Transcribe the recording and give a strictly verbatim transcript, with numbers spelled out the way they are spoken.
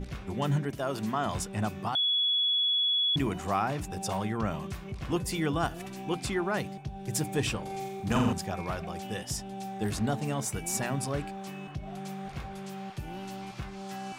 one hundred thousand miles and a body into a drive that's all your own. Look to your left, look to your right. It's official. No one's got a ride like this. There's nothing else that sounds like